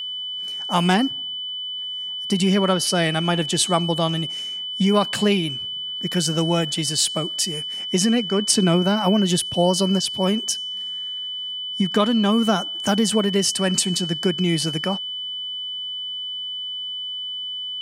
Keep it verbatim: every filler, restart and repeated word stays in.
Amen? Did you hear what I was saying? I might have just rambled on. And you are clean because of the word Jesus spoke to you. Isn't it good to know that? I want to just pause on this point. You've got to know that. That is what it is to enter into the good news of the gospel.